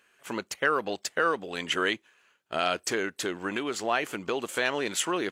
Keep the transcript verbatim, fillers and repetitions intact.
from a terrible, terrible injury uh, to, to renew his life and build a family. And it's really a